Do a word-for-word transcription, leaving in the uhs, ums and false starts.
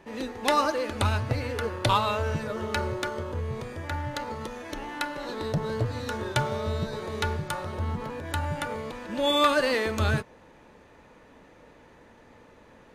मोरे मंदिर आयो। मोरे